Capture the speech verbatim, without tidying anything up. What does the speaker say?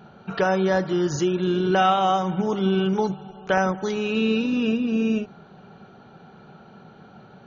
يجزي الله المتقين